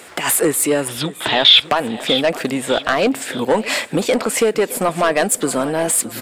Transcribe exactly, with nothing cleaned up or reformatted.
Das ist ja super spannend. Vielen Dank für diese Einführung. Mich interessiert jetzt nochmal ganz besonders,